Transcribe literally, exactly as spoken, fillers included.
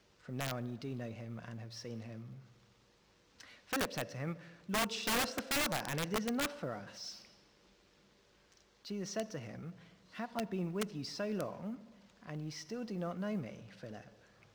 From now on you do know him and have seen him." Philip said to him, "Lord, show us the Father, and it is enough for us." Jesus said to him, "Have I been with you so long, and you still do not know me, Philip?